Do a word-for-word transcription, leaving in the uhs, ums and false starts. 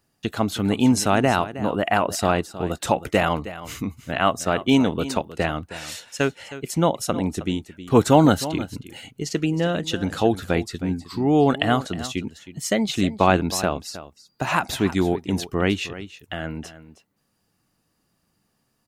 It comes from the inside out, not the outside or the top down, the outside in or the top down. So it's not something to be put on a student. It's to be nurtured and cultivated and drawn out of the student, essentially by themselves, perhaps with your inspiration and